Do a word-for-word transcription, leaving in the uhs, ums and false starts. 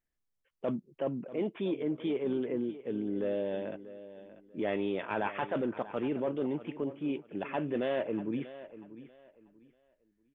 طب طب انت انت ال ال ال يعني على حسب التقارير برضو ان انت كنتي لحد ما البوليس